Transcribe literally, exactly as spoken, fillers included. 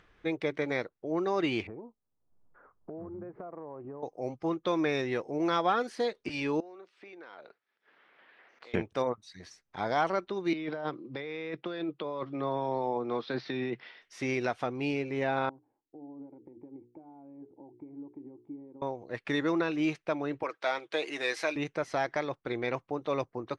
tienen que tener un origen, un Ujú. desarrollo, un punto medio, un avance y un final. Sí. Entonces, agarra tu vida, ve tu entorno, no sé si, si la familia o de repente amistades o qué es lo que yo quiero. Escribe una lista muy importante y de esa lista saca los primeros puntos, los puntos